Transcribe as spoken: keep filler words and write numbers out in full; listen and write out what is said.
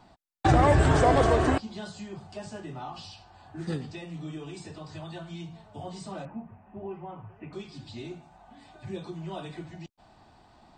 Qui bien sûr casse sa démarche. Le capitaine Hugo Lloris est entré en dernier, brandissant la coupe pour rejoindre ses coéquipiers. Puis la communion avec le public.